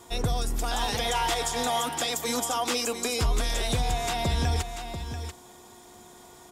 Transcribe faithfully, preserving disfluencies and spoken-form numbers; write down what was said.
Ain't go as planned. I don't think I hate you, know I'm thankful you taught me to be a man. Yeah.